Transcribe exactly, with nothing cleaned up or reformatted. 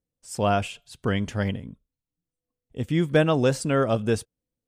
slash spring training. If you've been a listener of this